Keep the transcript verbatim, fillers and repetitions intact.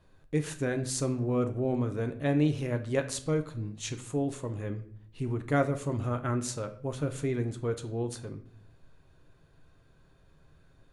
If then some word warmer than any he had yet spoken should fall from him, he would gather from her answer what her feelings were towards him.